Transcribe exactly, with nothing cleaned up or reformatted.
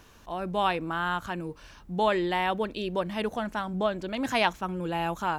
อ๋อบ่อยมากค่ะหนูบ่นแล้วบ่นอีกบ่นให้ทุกคนฟังบ่นจนไม่มีใครอยากฟังหนูแล้วค่ะ